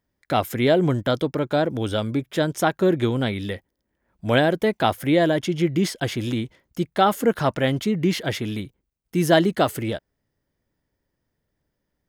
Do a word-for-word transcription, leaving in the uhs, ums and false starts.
काफ्रियाल म्हणटा तो प्रकार मोजांबीकच्यान चाकर घेवन आयिल्ले. म्हळ्यार ते काफ्रियालाची जी डीश आशिल्ली, ती काफ्र खापऱ्यांची डीश आशिल्ली. ती जाली काफ्रियाल.